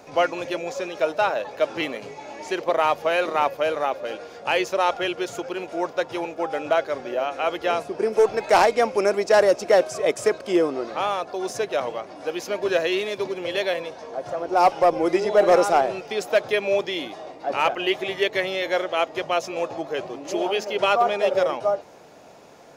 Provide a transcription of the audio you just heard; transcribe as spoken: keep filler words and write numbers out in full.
Word उनके मुंह से निकलता है? कभी नहीं, सिर्फ राफेल राफेल राफेल। इस राफेल पे सुप्रीम कोर्ट तक के उनको डंडा कर दिया। अब क्या सुप्रीम कोर्ट ने कहा है कि हम पुनर्विचार याचिका एक्सेप्ट की है उन्होंने। हाँ, तो उससे क्या होगा? जब इसमें कुछ है ही नहीं तो कुछ मिलेगा ही नहीं। अच्छा, मतलब आप मोदी जी पर भरोसा है? उनतीस तक के मोदी। अच्छा। आप लिख लीजिए कहीं, अगर आपके पास नोटबुक है तो। चौबीस की बात मैं नहीं कर रहा हूँ।